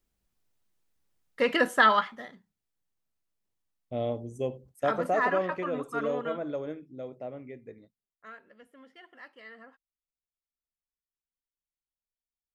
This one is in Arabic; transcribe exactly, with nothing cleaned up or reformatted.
كده كده الساعة واحدة يعني. اه بالظبط، اه ساعات بس ساعات هروح بعمل اكل كده، بس لو مكرونة. كمان لو نمت لو تعبان جدا يعني. اه بس المشكلة في الأكل يعني هروح